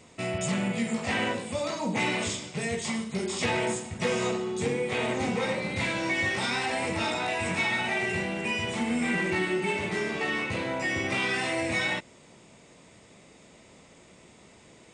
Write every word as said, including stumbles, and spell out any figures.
Do you ever wish that you could chase the day away? High, high, high, high, high.